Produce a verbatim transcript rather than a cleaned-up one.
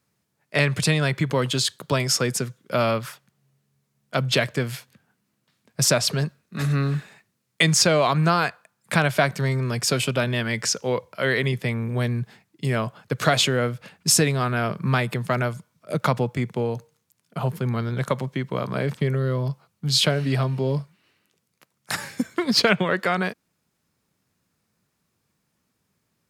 and pretending like people are just blank slates of, of objective assessment. Mm-hmm. And so I'm not kind of factoring like social dynamics or, or anything when, you know, the pressure of sitting on a mic in front of a couple of people, hopefully more than a couple of people at my funeral. I'm just trying to be humble. I'm trying to work on it.